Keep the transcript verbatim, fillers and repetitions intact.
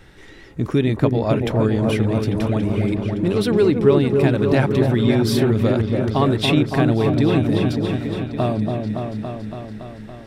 including a couple auditoriums from eighteen twenty-eight. I mean, it was a really brilliant kind of adaptive reuse, sort of a on-the-cheap kind of way of doing things. Um,